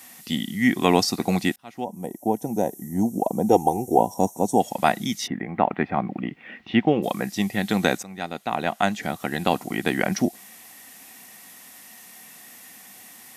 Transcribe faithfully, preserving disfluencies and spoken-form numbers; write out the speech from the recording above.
抵御俄罗斯的攻击。他说，美国正在与我们的盟国和合作伙伴一起领导这项努力，提供我们今天正在增加的大量安全和人道主义的援助。